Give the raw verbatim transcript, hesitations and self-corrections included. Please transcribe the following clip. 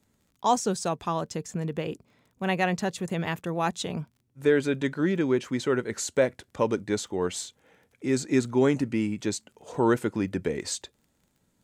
also saw politics in the debate when I got in touch with him after watching. There's a degree to which we sort of expect public discourse is is going to be just horrifically debased.